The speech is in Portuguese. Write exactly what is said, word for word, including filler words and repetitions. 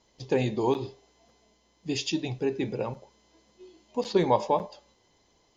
Tem idoso? Vestido em preto e branco? Possui uma foto?